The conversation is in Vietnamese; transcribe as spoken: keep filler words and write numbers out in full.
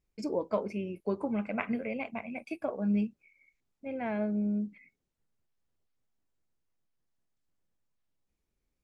ví dụ của cậu thì cuối cùng là cái bạn nữ đấy lại bạn ấy lại thích cậu còn gì. Nên là